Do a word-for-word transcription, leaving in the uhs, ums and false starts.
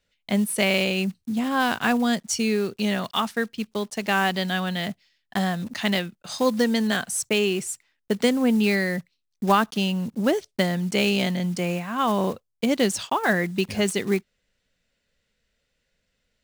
and say, yeah, I want to, you know, offer people to God, and I want to um, kind of hold them in that space. But then when you're walking with them day in and day out, it is hard because yeah. it requires